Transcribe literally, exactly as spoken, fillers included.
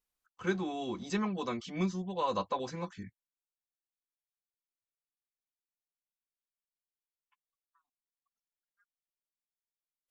그래도 이재명보단 김문수 후보가 낫다고 생각해.